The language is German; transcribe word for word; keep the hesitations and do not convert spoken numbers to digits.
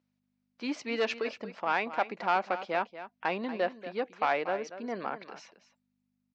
Dies widerspricht dem freien Kapitalverkehr, einem der vier Pfeiler des Binnenmarktes.